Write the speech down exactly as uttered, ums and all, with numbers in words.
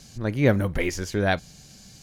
Like, you have no basis for that.